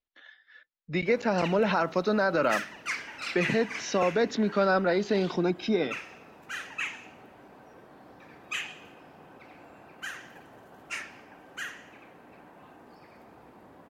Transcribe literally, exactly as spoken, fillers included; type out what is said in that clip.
دیگه تحمل حرفاتو ندارم. بهت ثابت میکنم رئیس این خونه کیه.